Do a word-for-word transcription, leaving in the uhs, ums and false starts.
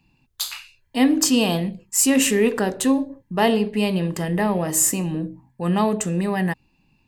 M T N sio shirika tu bali pia ni mtandao wa simu unaotumiwa na